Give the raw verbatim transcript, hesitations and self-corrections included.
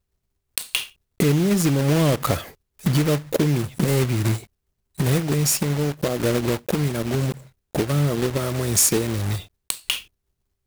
Emyezi mu mwaka giba kkumi n'ebiri naye gwe nsinga okwagala gwa kkumi na gumu kubanga gubaamu enseenene.